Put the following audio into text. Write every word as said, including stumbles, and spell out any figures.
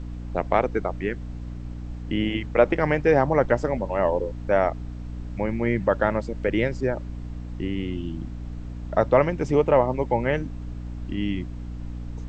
esa parte también. Y prácticamente dejamos la casa como nueva, bro. O sea, muy, muy bacano esa experiencia. Y actualmente sigo trabajando con él y